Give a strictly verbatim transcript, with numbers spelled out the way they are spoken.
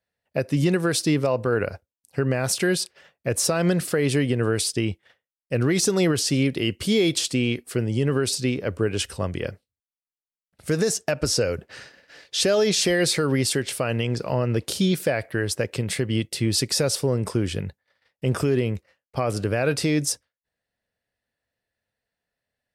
at the University of Alberta, her master's at Simon Fraser University, and recently received a P H D from the University of British Columbia. For this episode, Shelley shares her research findings on the key factors that contribute to successful inclusion, including positive attitudes,